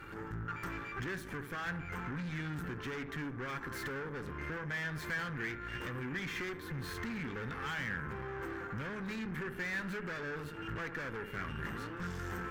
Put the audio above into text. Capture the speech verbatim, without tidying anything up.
Just for fun, we used the J-Tube rocket stove as a poor man's foundry, and we reshaped some steel and iron. No need for fans or bellows like other foundries.